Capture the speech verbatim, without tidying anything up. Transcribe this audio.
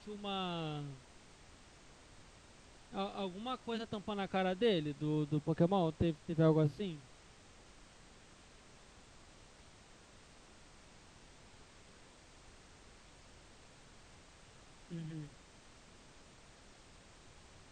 que uma... alguma coisa tampando a cara dele, do, do Pokémon? Teve, teve algo assim? Uhum.